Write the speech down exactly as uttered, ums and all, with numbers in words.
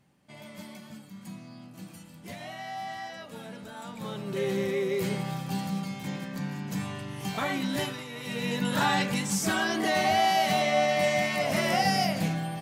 Yeah, what about Monday? Are you living like it's Sunday?